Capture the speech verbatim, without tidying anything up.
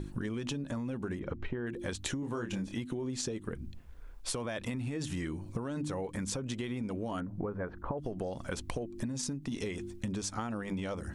religion and liberty appeared as two virgins equally sacred, so that in his view, Lorenzo, in subjugating the one, was as culpable as Pope Innocent the Eighth in dishonoring the other.